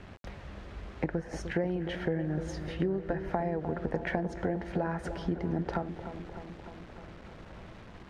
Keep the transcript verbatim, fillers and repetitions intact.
It was a strange furnace, fueled by firewood with a transparent flask heating on top.